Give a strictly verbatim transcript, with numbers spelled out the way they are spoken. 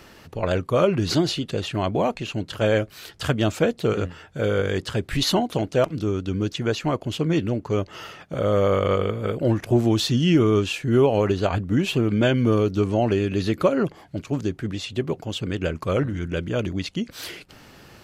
pour l'alcool, des incitations à boire qui sont très très bien faites mmh. euh, et très puissantes en termes de, de motivation à consommer. Donc euh, euh, on le trouve aussi euh, sur les arrêts de bus, même euh, devant les, les écoles, on trouve des publicités pour consommer de l'alcool, de la bière, du whisky.